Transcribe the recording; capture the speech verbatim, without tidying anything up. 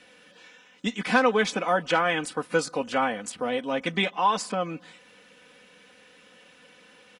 You, you kind of wish that our giants were physical giants, right? Like, it'd be awesome